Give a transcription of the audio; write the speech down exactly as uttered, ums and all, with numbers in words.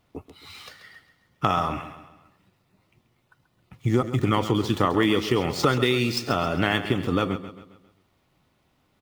Um, you, you can also listen to our radio show on Sundays, uh, nine p.m. to eleven